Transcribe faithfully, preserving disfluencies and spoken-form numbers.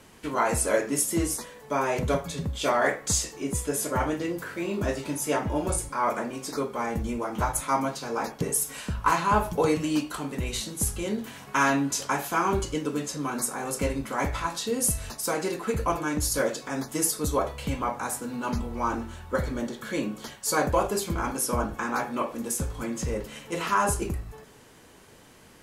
moisturizer. This is by Doctor Jart. It's the Ceramidin cream. As you can see, I'm almost out. I need to go buy a new one. That's how much I like this. I have oily combination skin, and I found in the winter months I was getting dry patches, so I did a quick online search and this was what came up as the number one recommended cream. So I bought this from Amazon and I've not been disappointed. It has it